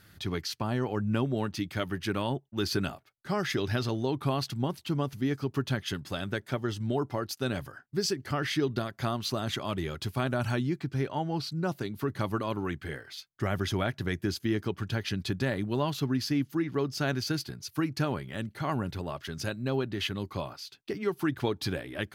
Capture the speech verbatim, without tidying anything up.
To expire or no warranty coverage at all? Listen up. CarShield has a low-cost month-to-month vehicle protection plan that covers more parts than ever. Visit carshield.com slash audio to find out how you could pay almost nothing for covered auto repairs. Drivers who activate this vehicle protection today will also receive free roadside assistance, free towing, and car rental options at no additional cost. Get your free quote today at